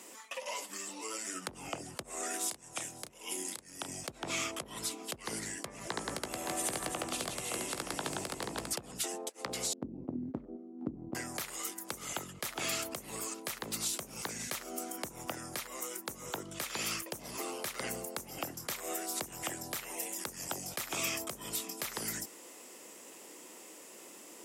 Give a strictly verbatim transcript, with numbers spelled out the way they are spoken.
I've been laying all night thinking about you, contemplating on our first love. Time to get this be right back. Know I don't get this money and I'll be right back. I've been laying all night thinking about you, contemplating.